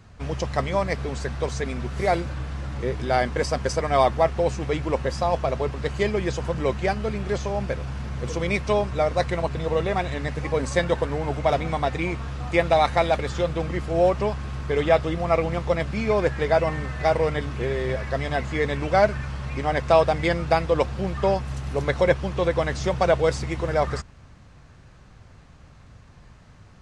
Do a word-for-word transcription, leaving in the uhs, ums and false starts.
Muchos camiones, este es un sector semi-industrial, eh, las empresas empezaron a evacuar todos sus vehículos pesados para poder protegerlos y eso fue bloqueando el ingreso de bomberos. El suministro, la verdad es que no hemos tenido problemas en este tipo de incendios. Cuando uno ocupa la misma matriz tiende a bajar la presión de un grifo u otro, pero ya tuvimos una reunión con Envío, desplegaron carros en el, eh, camiones aljibe en el lugar y nos han estado también dando los puntos, los mejores puntos de conexión para poder seguir con el abastecimiento.